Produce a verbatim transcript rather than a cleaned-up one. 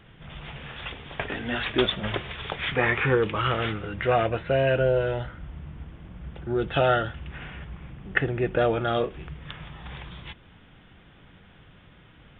And that's this one back here behind the driver's side uh, rear tire. Couldn't get that one out.